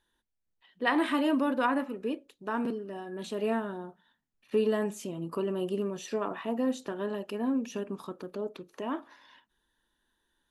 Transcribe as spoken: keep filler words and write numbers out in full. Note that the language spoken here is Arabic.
لأ أنا حاليًا برضه قاعدة في البيت، باعمل مشاريع freelance يعني كل ما ييجي لي مشروع أو حاجة أشتغلها كده بشوية مخططات وبتاع.